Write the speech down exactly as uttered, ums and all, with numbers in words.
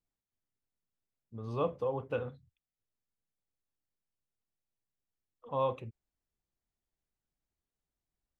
بالظبط. اه والت... اه كده.